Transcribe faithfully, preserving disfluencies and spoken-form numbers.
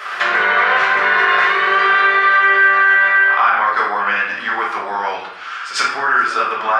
I'm Marco Werman. You're with The World. Supporters of the Black